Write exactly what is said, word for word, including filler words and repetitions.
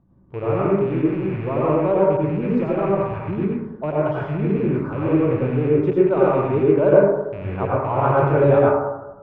पुराने किले की दीवारों पर इतनी ज्यादा भारी और अश्लील लिखाई और गंदे चित्र देखकर मेरा पारा चढ़ गया।